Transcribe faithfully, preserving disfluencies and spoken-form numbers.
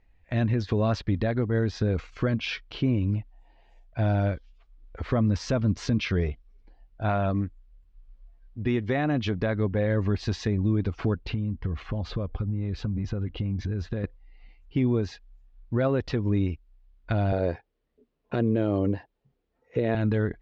and his philosophy. Dagobert is a French king uh, from the seventh century. Um, the advantage of Dagobert versus, say, Louis the fourteenth or Francois Premier, some of these other kings, is that he was relatively uh, unknown, and there